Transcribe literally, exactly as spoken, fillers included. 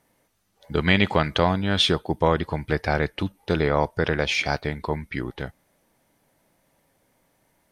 Domenico Antonio si occupò di completare tutte le opere lasciate incompiute.